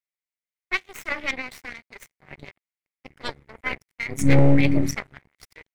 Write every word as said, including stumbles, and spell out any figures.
When he saw Henderson at his guardian, he called over at the fence and made himself understood.